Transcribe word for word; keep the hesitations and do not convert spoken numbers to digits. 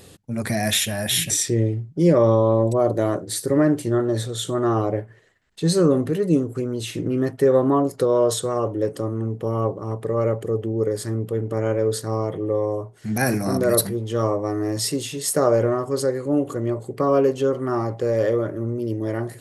quello che esce, esce. Sì, io guarda, strumenti non ne so suonare. C'è stato un periodo in cui mi, ci- mi mettevo molto su Ableton, un po' a, a provare a produrre, sai, un po' imparare a usarlo Bello quando ero Ableton. più giovane. Sì, ci stava, era una cosa che comunque mi occupava le giornate e un minimo era anche